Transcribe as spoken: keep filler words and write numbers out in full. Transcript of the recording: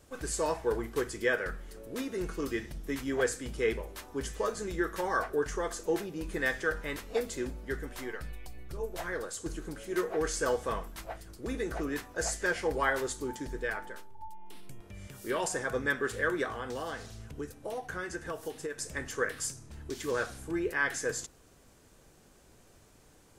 With the software we put together, we've included the U S B cable, which plugs into your car or truck's O B D connector and into your computer. Go wireless with your computer or cell phone. We've included a special wireless Bluetooth adapter. We also have a members area online with all kinds of helpful tips and tricks, which you will have free access to.